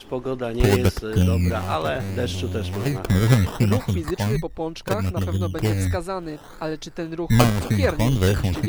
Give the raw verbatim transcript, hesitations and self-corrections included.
Pogoda nie jest dobra, ale deszczu też można. Ruch fizyczny po pączkach na pewno będzie wskazany, ale czy ten ruch cukierny